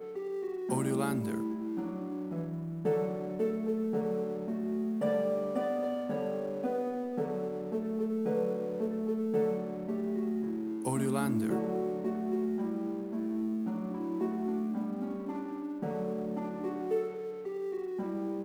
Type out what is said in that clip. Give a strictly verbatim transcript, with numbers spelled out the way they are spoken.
Audiolander. Audiolander.